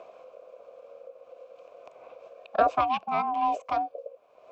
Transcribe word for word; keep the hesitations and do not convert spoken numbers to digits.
Алфавит на английском.